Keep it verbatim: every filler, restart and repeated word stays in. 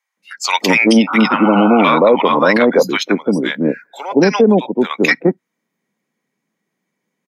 その献金的なものをもらうかもらえないか別としてもですね、この手のことっていうのは結